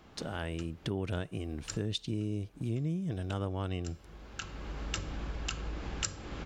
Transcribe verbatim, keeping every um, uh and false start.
a daughter in first year uni and another one in